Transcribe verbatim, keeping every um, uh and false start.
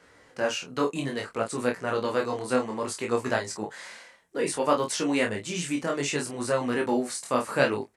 też do innych placówek Narodowego Muzeum Morskiego w Gdańsku. No i słowa dotrzymujemy. Dziś witamy się z Muzeum Rybołówstwa w Helu.